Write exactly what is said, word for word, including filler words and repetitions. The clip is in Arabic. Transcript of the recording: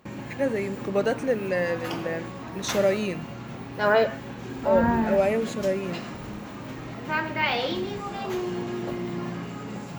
حاجة زي انقباضات لل... لل... للشرايين. نوعية. اه اه. للأوعية والشرايين. 감사합니다. 에이미 선생님.